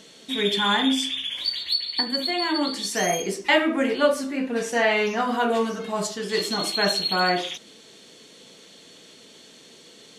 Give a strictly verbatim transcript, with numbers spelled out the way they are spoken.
three times. And the thing I want to say is everybody, lots of people are saying, oh, how long are the postures? It's not specified.